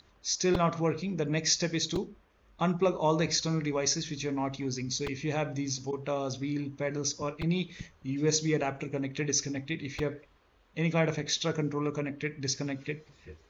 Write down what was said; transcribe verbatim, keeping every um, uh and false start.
still not working, the next step is to unplug all the external devices which you're not using. So if you have these Votas, wheel, pedals, or any U S B adapter connected, disconnected. If you have any kind of extra controller connected, disconnected.